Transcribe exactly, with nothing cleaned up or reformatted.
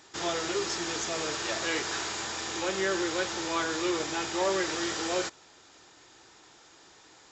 Waterloo, see this on the, yeah. Hey, one year we went to Waterloo and that doorway where you go out